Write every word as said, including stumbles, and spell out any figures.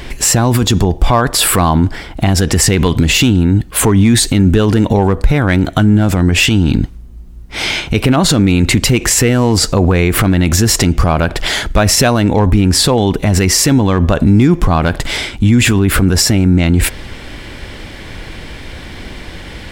salvageable parts from as a disabled machine for use in building or repairing another machine. It can also mean to take sales away from an existing product by selling or being sold as a similar but new product, usually from the same manufacturer.